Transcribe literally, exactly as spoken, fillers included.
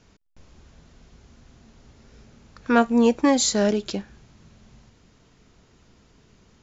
магнитные шарики